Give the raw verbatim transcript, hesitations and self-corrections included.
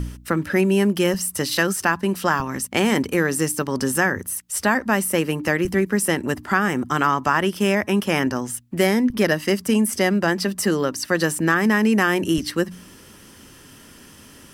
From premium gifts to show-stopping flowers and irresistible desserts, start by saving thirty-three percent with Prime on all body care and candles. Then get a fifteen-stem bunch of tulips for just nine ninety-nine each with